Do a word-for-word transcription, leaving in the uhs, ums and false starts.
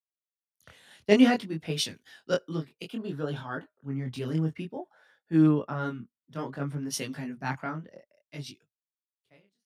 Then you have to be patient. Look look, it can be really hard when you're dealing with people who, um, don't come from the same kind of background a as you, okay?